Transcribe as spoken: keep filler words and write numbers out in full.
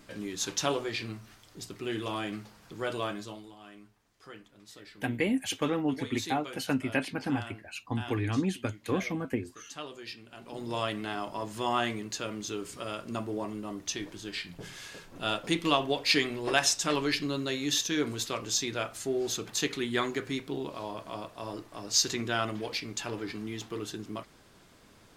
news. So television is the blue line, the red line is online, print and social media. També es poden multiplicar altres entitats matemàtiques, com polinomis, vectors o matrius. Television and online now are vying in terms of uh, number one and number two position. Uh, people are watching less television than they used to, and we're starting to see that fall. So particularly younger people are, are, are, are sitting down and watching television news bulletins much.